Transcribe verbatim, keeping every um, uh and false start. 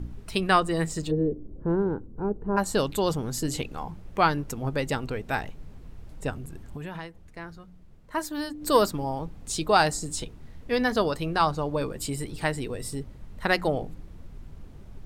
听到这件事就是啊啊，他是有做什么事情哦，不然怎么会被这样对待？这样子，我就还跟他说，他是不是做了什么奇怪的事情？因为那时候我听到的时候，我以为其实一开始以为是他在跟我